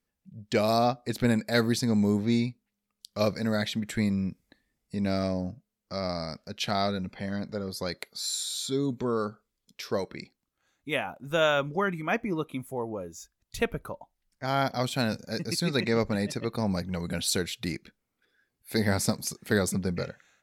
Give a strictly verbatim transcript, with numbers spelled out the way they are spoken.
duh. It's been in every single movie of interaction between, you know, uh, a child and a parent that it was like super tropey. Yeah. The word you might be looking for was typical. Uh, I was trying to, as soon as I gave up on atypical, I'm like, no, we're going to search deep. Figure out something, figure out something better.